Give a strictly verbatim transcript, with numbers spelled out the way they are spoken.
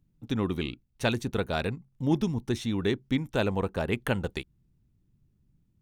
ത്തിനൊടുവിൽ ചലച്ചിത്രകാരൻ മുതുമുത്തശ്ശിയുടെ പിൻതലമുറക്കാരെ കണ്ടെത്തി